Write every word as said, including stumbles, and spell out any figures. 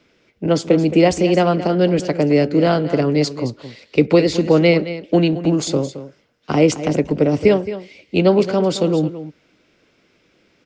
nos permitirá seguir avanzando en nuestra candidatura ante la UNESCO, que puede suponer un impulso a esta recuperación, y no buscamos solo un